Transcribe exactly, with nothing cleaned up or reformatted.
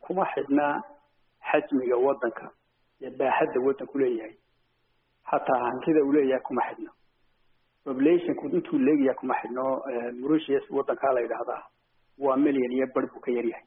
kuma xidhnaa xajmiga waddanka iyo baaxadda waddanku leeyahay hataa hantida uu leeyahay kuma xidhno populationku intuu leeyahay kuma xidhno Mauritius waddanka la yiraahdaa waa milyan iyo bar buu ka yaryahay